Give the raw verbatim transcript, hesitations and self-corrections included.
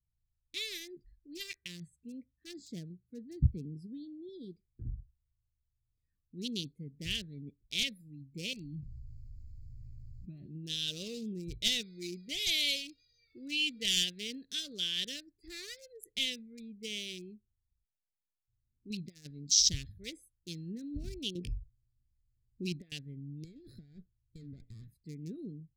And we are asking Hashem for the things we need. We need to daven every day. But not only every day, we daven a lot of times every day. We daven Shachris in the morning. We daven Mincha in the afternoon.